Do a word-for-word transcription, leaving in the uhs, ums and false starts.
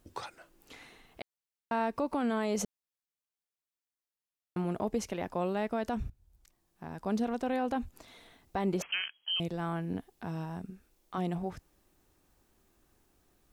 mukana? Kokonais mun opiskelijakollegoita konservatoriolta. Bändissä meillä on ää, Aino Huht